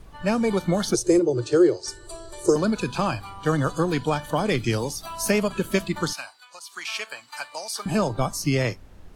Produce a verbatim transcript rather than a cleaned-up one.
Now made with more sustainable materials. For a limited time, during our early Black Friday deals, save up to fifty percent, plus free shipping at balsam hill dot c a.